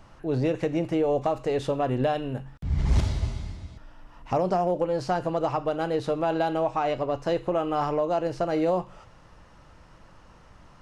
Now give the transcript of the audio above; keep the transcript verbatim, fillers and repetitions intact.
wasiirka diinta iyo awqaafta ee Somaliland. xarunta xuquuqul insaanka madaxa bannaan ee Somaliland waxa ay qabatay kulan looga arinsanayo